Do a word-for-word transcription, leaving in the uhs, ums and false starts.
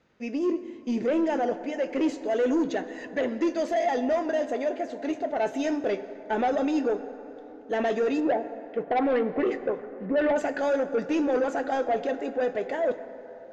vivir y vengan a los pies de Cristo, aleluya. Bendito sea el nombre del Señor Jesucristo para siempre. Amado amigo, la mayoría que estamos en Cristo, Dios lo ha sacado del ocultismo, lo ha sacado de cualquier tipo de pecado.